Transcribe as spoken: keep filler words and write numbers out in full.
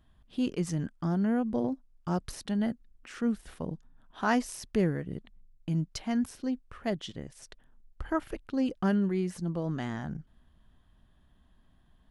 He is an honorable, obstinate, truthful, high-spirited, intensely prejudiced, perfectly unreasonable man.